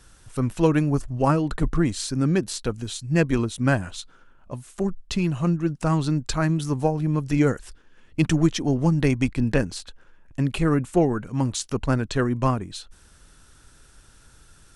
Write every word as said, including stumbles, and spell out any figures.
from floating with wild caprice in the midst of this nebulous mass of fourteen hundred thousand times the volume of the Earth, into which it will one day be condensed and carried forward amongst the planetary bodies.